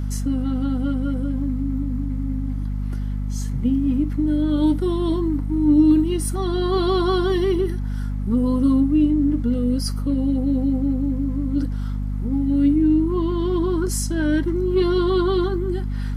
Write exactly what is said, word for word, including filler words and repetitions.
Sleep now, the moon is high, though the wind blows cold. Oh, you are sad and young,